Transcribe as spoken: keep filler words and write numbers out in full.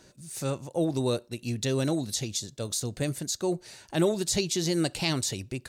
for all the work that you do and all the teachers at Dogsthorpe Infant School and all the teachers in the county, because